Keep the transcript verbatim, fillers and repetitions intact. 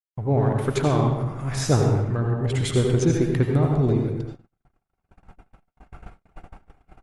"A warrant for Tom, my son," murmured Mister Swift, as if he could not believe it.